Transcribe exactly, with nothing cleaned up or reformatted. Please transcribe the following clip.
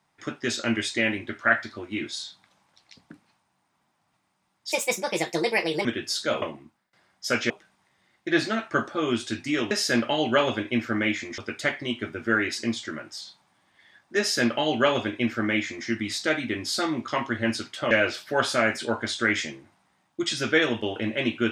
put this understanding to practical use. Since this book is of deliberately limited scope, such as it is not proposed to deal with this and all relevant information with the technique of the various instruments. This and all relevant information should be studied in some comprehensive tone, as Forsyth's orchestration, which is available in any good